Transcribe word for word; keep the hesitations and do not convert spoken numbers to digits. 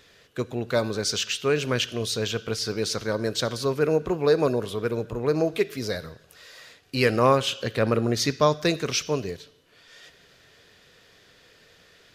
que colocamos essas questões, mas que não seja para saber se realmente já resolveram o problema ou não resolveram o problema ou o que é que fizeram. E a nós, a Câmara Municipal, tem que responder.